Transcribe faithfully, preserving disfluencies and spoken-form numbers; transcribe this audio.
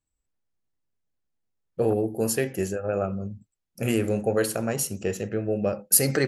Oh, com certeza, vai lá, mano. E vamos conversar mais sim, que é sempre um bom, ba- sempre